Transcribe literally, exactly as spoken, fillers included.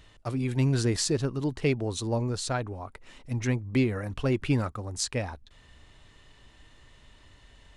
Of evenings they sit at little tables along the sidewalk and drink beer and play pinochle and scat.